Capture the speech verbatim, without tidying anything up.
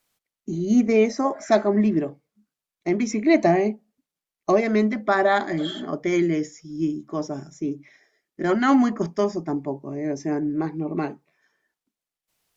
y de eso saca un libro, en bicicleta, ¿eh? Obviamente para eh, hoteles y cosas así, pero no muy costoso tampoco, ¿eh? O sea, más normal.